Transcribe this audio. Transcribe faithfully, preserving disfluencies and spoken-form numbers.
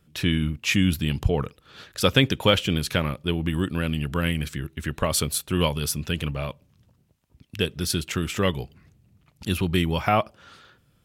to choose the important? Because I think the question is kind of that will be rooting around in your brain if you're if you're processing through all this and thinking about that this is true struggle. Is will be well how